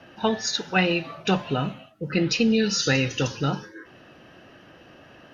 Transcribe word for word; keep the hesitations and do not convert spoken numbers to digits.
Pulsed wave Doppler or continuous wave Doppler